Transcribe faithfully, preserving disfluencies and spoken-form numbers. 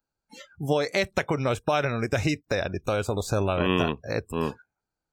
voi että kun ne olisi painanut niitä hittejä, niin toi olisi ollut sellainen, mm, että et, mm.